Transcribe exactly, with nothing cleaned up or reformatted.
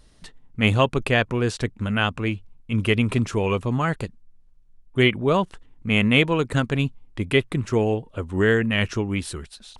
may help a capitalistic monopoly in getting control of a market. Great wealth may enable a company to get control of rare natural resources.